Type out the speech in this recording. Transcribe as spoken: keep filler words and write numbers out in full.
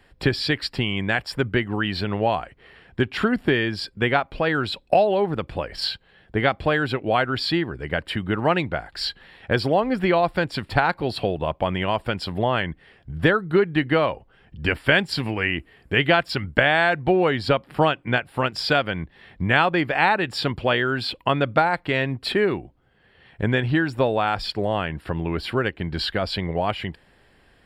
to sixteen. That's the big reason why. The truth is they got players all over the place. They got players at wide receiver. They got two good running backs. As long as the offensive tackles hold up on the offensive line, they're good to go. Defensively, they got some bad boys up front in that front seven. Now they've added some players on the back end too. And then here's the last line from Louis Riddick in discussing Washington.